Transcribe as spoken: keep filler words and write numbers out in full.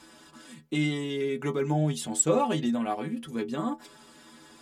Et globalement, il s'en sort, il est dans la rue, tout va bien.